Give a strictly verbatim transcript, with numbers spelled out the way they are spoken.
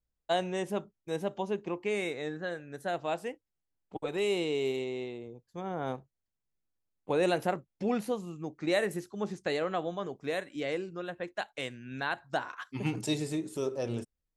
en esa, en esa pose, creo que en esa, en esa fase puede, ¿cómo se llama? Puede lanzar pulsos nucleares. Es como si estallara una bomba nuclear y a él no le afecta en nada. Ujú, sí, sí, sí. su- el